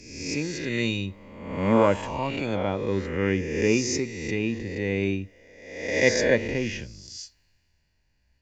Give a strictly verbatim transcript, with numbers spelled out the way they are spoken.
seems to me you are talking about those very basic day-to-day expectations.